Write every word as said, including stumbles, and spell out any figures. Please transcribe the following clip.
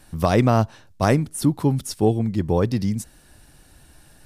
Weimar beim Zukunftsforum Gebäudedienst.